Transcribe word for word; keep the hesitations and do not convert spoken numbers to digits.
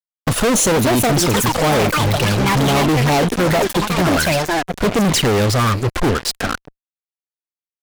A full set of meetings was required and again, and now we had for about fifty dollars. I put the materials on the tourist time.